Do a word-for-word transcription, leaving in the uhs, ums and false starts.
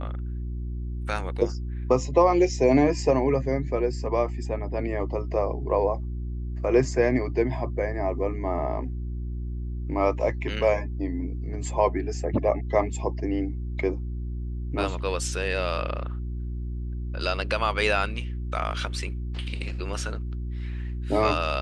آه، فاهمك اه. بس بس طبعا لسه انا لسه انا اولى فاهم، فلسه بقى في سنة تانية وتالتة ورابعة، فلسه يعني قدامي حبة يعني على بال ما ما اتأكد مم، بقى يعني من, من صحابي، لسه اكيد ممكن اعمل صحاب تانيين كده بس. فاهمك اه. بس هي، لا انا الجامعة بعيدة عني بتاع خمسين كيلو مثلا. ف اه